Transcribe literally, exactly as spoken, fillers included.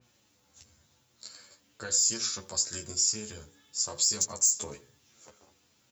кассирша последняя серия совсем отстой